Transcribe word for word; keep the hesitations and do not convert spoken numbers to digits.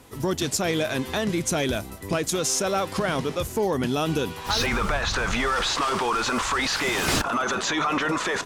Roger Taylor and Andy Taylor played to a sellout crowd at the Forum in London. See the best of Europe's snowboarders and free skiers and over two hundred fifty